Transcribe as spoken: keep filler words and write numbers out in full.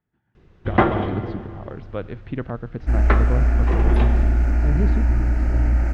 gone along with superpowers, but if Peter Parker fits in that category, okay. And his superpowers.